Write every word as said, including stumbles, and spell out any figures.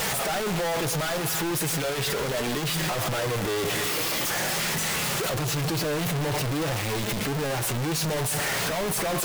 Dein Wort ist meines Fußes Leuchte und ein Licht auf meinem Weg. Ja, das will dus al even motiveren. Hey, die Bibel lassen müssen wir uns ganz, ganz